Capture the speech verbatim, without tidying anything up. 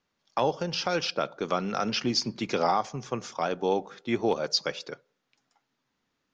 Auch in Schallstatt gewannen anschließend die Grafen von Freiburg die Hoheitsrechte.